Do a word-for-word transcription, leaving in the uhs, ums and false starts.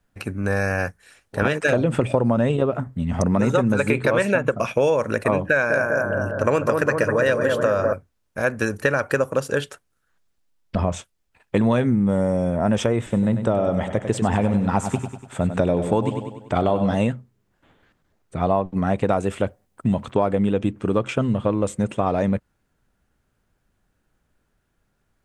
لكن آه، كمهنة. وهتتكلم في الحرمانية بقى، يعني حرمانية بالظبط، لكن المزيكا كمهنة أصلا. هتبقى حوار، لكن انت اه. يعني طالما انت واخدها كهواية وقشطة، قاعد بتلعب كده خلاص قشطة. ده حصل. المهم آه، أنا شايف إن أنت محتاج تسمع حاجة من عزفي، فأنت لو فاضي تعال اقعد معايا. تعال اقعد معايا كده، أعزف لك مقطوعة جميلة بيت برودكشن، نخلص نطلع على أي